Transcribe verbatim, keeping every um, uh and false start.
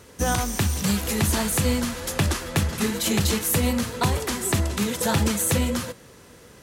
Ne güzelsin, gül çiçeksin, ay kız bir tanesin.